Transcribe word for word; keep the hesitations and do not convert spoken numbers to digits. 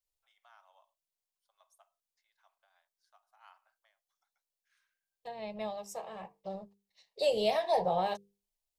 ดีมากแล้วอ่ะสำหรับสัตว์ที่ทำได้สะสะอาดนะแมวใช่แมวรักสะอาดเนาะอย่างนี้ถ้าเกิดแบบว่า